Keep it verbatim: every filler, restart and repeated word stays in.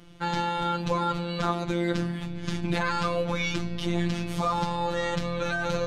one another. Now we can fall in love.